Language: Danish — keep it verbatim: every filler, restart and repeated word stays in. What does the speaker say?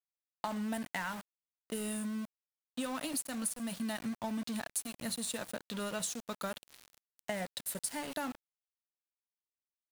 om man er øhm, i overensstemmelse med hinanden og med de her ting. Jeg synes i hvert fald, det er noget, der er super godt at få talt om.